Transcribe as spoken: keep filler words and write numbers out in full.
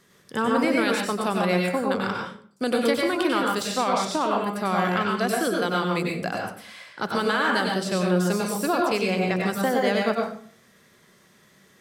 Ja, men det är några spontana reaktioner. Men då kanske man kan ha ett försvarstal om vi tar andra sidan av myntet. Att man är den personen som måste vara tillgänglig. Att man säger det. Jag vill bara